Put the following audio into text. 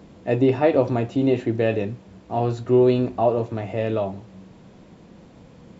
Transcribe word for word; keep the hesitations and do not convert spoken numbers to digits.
At the height of my teenage rebellion, I was growing out of my hair long.